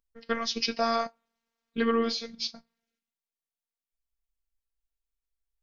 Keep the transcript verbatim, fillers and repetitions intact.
per una società a livello S M S.